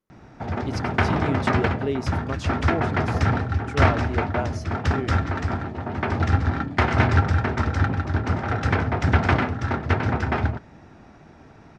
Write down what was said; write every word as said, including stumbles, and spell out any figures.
It continued to be a place of much importance throughout the Abbasid period.